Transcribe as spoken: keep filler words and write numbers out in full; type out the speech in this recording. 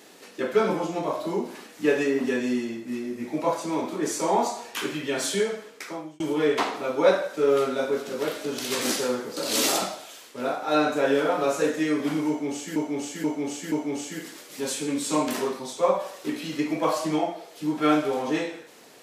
Il y a plein de rangements partout, il y a des, il y a des, des, des compartiments dans tous les sens, et puis bien sûr, quand vous ouvrez la boîte, euh, la boîte, la boîte, je vais mettre comme ça, voilà, voilà, à l'intérieur, bah, ça a été de nouveau conçu, conçu, conçu, conçu, bien sûr une sangle pour le transport, et puis des compartiments qui vous permettent de ranger